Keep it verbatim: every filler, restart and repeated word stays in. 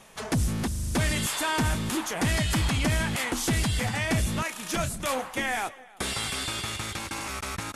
When it's time, put your hands in the air and shake your ass like you just don't care.